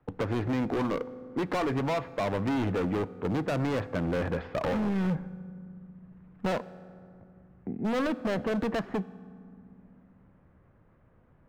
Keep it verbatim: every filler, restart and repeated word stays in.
Mutta siis niin kuin, mikä olisi vastaava viihdejuttu? Mitä miesten lehdessä on? Mm. No, no nyt melkein pitäisi